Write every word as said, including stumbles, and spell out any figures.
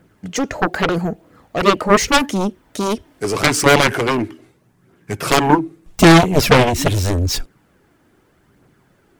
जुट हो खड़े हों और ये घोषणा की कि אזרחי ישראל היקרים, התחלנו Dear Israeli citizens,